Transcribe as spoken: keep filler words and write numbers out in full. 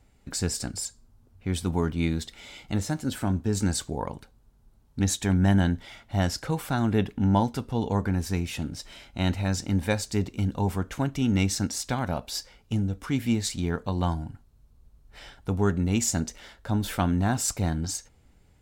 existence. Here's the word used in a sentence from Business World. Mister Menon has co-founded multiple organizations and has invested in over twenty nascent startups in the previous year alone. The word nascent comes from Naskens,